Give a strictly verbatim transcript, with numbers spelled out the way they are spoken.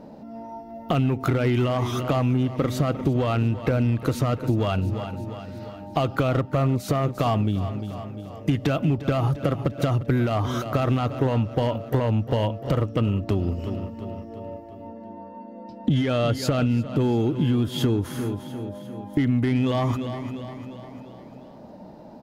Anugerailah kami persatuan dan kesatuan, agar bangsa kami tidak mudah terpecah belah karena kelompok-kelompok tertentu. Ya Santo Yusuf, bimbinglah